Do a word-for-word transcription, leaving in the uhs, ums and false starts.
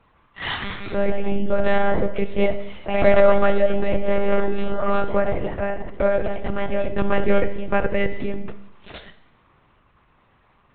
Soy ignorado que sea, pero mayormente me olvido acuarelas raras, pero la mayor, la mayor parte del tiempo.